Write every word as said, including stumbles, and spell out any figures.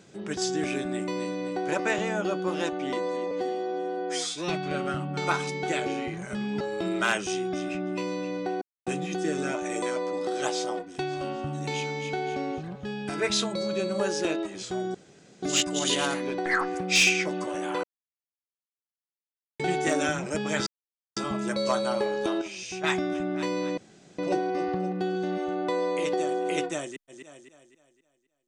Petit déjeuner. Préparer un repas rapide. Simplement partager un moment magique. Le Nutella est là pour rassembler les gens. Avec son goût de noisette et son incroyable chocolat. Le Nutella représente le bonheur dans chaque pot étalé.